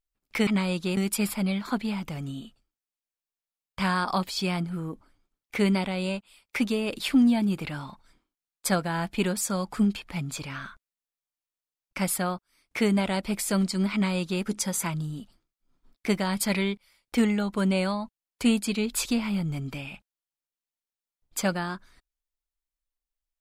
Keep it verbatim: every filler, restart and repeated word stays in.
그 나에게 그 재산을 허비하더니 다 없이 한 후 그 나라에 크게 흉년이 들어 저가 비로소 궁핍한지라. 가서 그 나라 백성 중 하나에게 붙여 사니 그가 저를 들로 보내어 돼지를 치게 하였는데 저가